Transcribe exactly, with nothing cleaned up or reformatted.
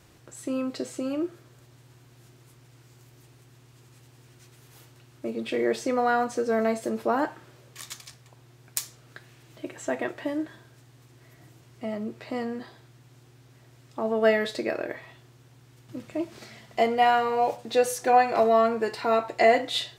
seam to seam. Making sure your seam allowances are nice and flat. Take a second pin and pin all the layers together. Okay, and now just going along the top edge